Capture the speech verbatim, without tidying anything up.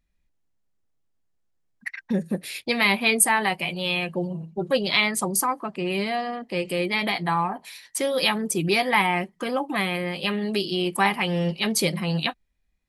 Nhưng mà hên sao là cả nhà cũng cũng bình an sống sót qua cái cái cái giai đoạn đó, chứ em chỉ biết là cái lúc mà em bị qua thành em chuyển thành